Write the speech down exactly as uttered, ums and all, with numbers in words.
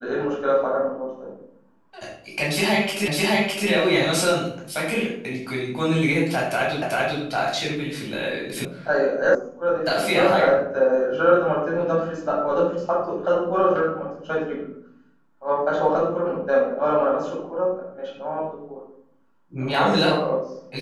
ده ايه المشكلة في حوار امن الدور طيب؟ كان في حاجات كتير كان في حاجات كتير قوي، يعني مثلا فاكر الك- الجون اللي جاي بتاع التعادل التعادل بتاع تشيربي في ال... في ايوه يا اسطى، الكورة دي لا فيها الكورة حاجه. بتاعت آه، جيرارد مارتين ودامفريز، لا هو دامفريز حط خد الكورة وجيرارد مارتين شايط رجله. هو ما فيهاش، هو خد الكورة من قدامه، يعني هو لو ما لمسش الكورة كان ماشي، انما هو واخد الكورة. يا عم الموضوع لا، سهل خالص.